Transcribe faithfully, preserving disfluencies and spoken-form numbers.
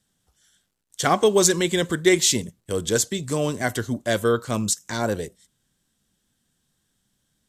Ciampa wasn't making a prediction. He'll just be going after whoever comes out of it.